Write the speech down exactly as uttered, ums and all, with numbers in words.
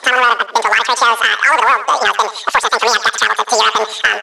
travel, I've been to a lot of trade shows uh, all over the world. You know, it's been a fortunate thing for me. I've got to travel to, to Europe and um,